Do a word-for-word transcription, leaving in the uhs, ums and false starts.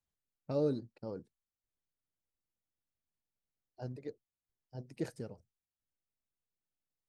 هقول هقول هديك هديك اختيارات.